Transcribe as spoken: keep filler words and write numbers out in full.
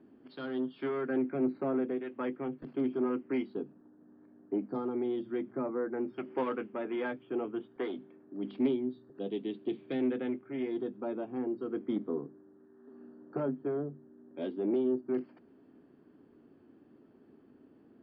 These are ensured and consolidated by constitutional precept. The economy is recovered and supported by the action of the state, which means that it is defended and created by the hands of the people. Culture, as the means to